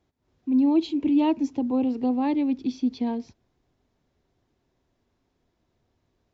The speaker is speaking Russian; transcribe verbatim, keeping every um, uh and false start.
Мне очень приятно с тобой разговаривать и сейчас.